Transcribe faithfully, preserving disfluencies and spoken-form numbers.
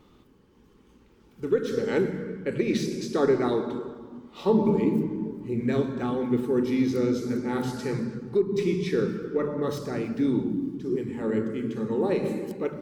The rich man, at least, started out humbly. He knelt down before Jesus and asked him, "Good teacher, what must I do to inherit eternal life?" But